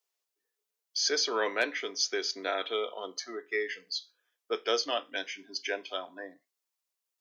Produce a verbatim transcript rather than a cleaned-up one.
Cicero mentions this Nata on two occasions, but does not mention his Gentile name.